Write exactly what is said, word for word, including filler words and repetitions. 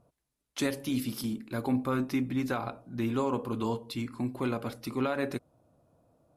Certifichi la compatibilità dei loro prodotti con quella particolare tecnologia.